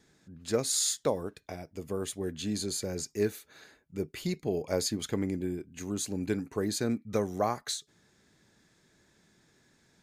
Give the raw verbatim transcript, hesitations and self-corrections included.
just start at the verse where Jesus says, if the people, as he was coming into Jerusalem, didn't praise him, the rocks